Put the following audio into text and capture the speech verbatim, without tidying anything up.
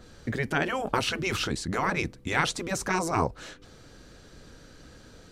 Секретарю, ошибившись, говорит: «Я ж тебе сказал».